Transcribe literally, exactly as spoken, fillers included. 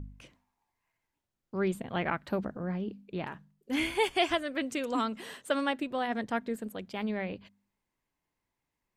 recent, like October, right? Yeah. It hasn't been too long. Some of my people I haven't talked to since like January.